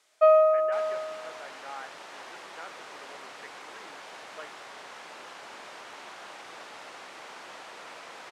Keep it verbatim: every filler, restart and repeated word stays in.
And not just because I'm not, this is not just for the one with six threes, like,